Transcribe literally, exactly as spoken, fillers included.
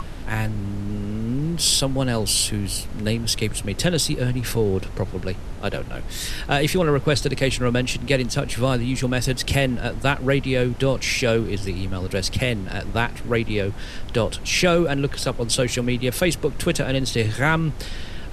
and someone else whose name escapes me. Tennessee Ernie Ford, probably. I don't know. Uh, if you want to request dedication or a mention, get in touch via the usual methods. Ken at that radio dot show is the email address. Ken at that radio dot show, and look us up on social media: Facebook, Twitter and Instagram.